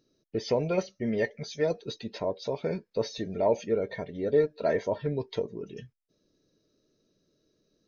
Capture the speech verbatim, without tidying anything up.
Besonders bemerkenswert ist die Tatsache, dass sie im Lauf ihrer Karriere dreifache Mutter wurde.